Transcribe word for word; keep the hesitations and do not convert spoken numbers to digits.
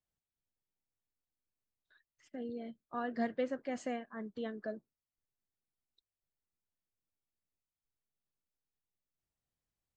सही है। और घर पे सब कैसे हैं, आंटी अंकल?